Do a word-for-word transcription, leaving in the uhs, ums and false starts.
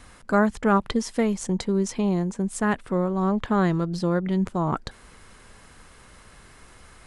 Garth dropped his face into his hands and sat for a long time absorbed in thought.